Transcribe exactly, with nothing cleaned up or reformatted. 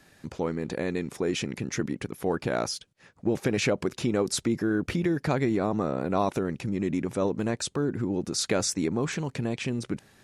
Employment and inflation contribute to the forecast. We'll finish up with keynote speaker Peter Kageyama, an author and community development expert who will discuss the emotional connections between